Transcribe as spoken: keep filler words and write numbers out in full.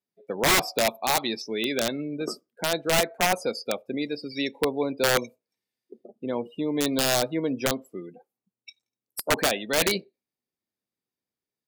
the raw stuff, obviously, then this kind of dry processed stuff. To me, this is the equivalent of, you know, human uh, human junk food. Okay, you ready?